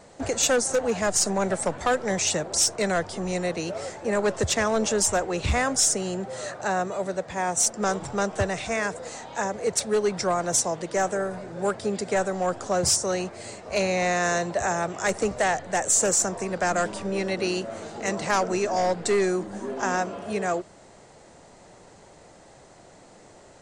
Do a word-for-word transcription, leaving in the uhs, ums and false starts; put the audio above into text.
I think it shows that we have some wonderful partnerships in our community. You know, with the challenges that we have seen um, over the past month, month and a half, um, it's really drawn us all together, working together more closely, and um, I think that, that says something about our community and how we all do, um, you know,